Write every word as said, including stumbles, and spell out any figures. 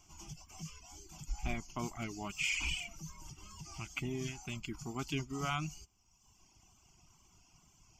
Apple iWatch. Okay, thank you for watching everyone.